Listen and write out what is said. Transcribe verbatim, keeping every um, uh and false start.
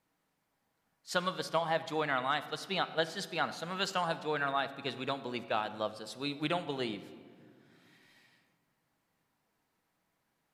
Some of us don't have joy in our life. Let's be on, let's just be honest. Some of us don't have joy in our life because we don't believe God loves us. We, we don't believe.